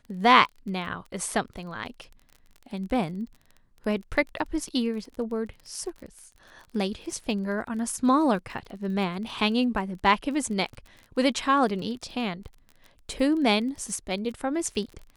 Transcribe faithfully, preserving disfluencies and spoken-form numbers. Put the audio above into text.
That, now, is something like." And Ben, who had pricked up his ears at the word circus, laid his finger on a smaller cut of a man hanging by the back of his neck with a child in each hand, two men suspended from his feet,